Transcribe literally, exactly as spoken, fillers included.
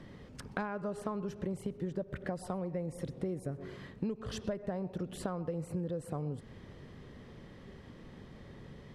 A adoção dos princípios da precaução e da incerteza no que respeita à introdução da incineração nos